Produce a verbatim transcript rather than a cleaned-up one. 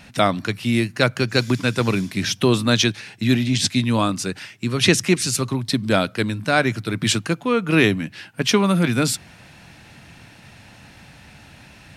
там, какие, как, как, как быть на этом рынке, что значит юридические нюансы. И вообще скепсис вокруг тебя, комментарии, которые пишут, какое Грэмми, о чем она говорит?